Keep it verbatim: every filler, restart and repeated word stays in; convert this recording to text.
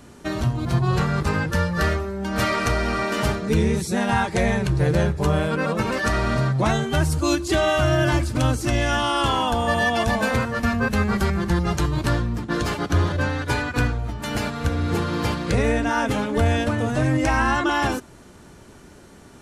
Dice la gente del pueblo cuando escucho la explosión. El avión vuelto de llamas.